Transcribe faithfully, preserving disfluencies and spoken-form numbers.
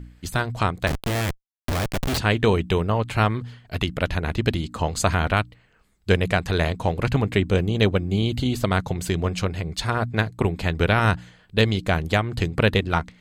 สร้างความแตกแยกคล้ายกับที่ใช้โดยโดนัลด์ทรัมป์อดีตประธานาธิบดีของสหรัฐโดยในการแถลงของรัฐมนตรีเบอร์นีในวันนี้ที่สมาคมสื่อมวลชนแห่งชาติณกรุงแคนเบอราได้มีการย้ำถึงประเด็นหลัก